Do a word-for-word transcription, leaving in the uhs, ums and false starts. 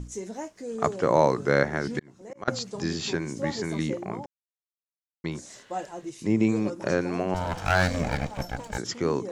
After all, there has been much decision recently on me needing a more highly educated and skilled